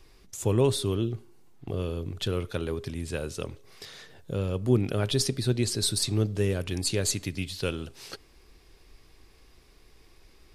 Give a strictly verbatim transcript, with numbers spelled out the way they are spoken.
folosul uh, celor care le utilizează. Uh, bun, acest episod este susținut de agenția City Digital.